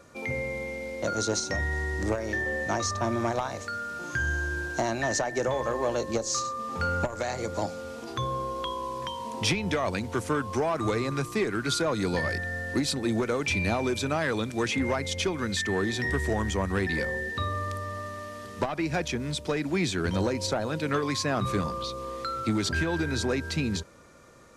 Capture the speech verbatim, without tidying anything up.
It was just a very nice time in my life. And as I get older, well, it gets more valuable. Jean Darling preferred Broadway and the theater to celluloid. Recently widowed, she now lives in Ireland, where she writes children's stories and performs on radio. Bobby Hutchins played Weezer in the late silent and early sound films. He was killed in his late teens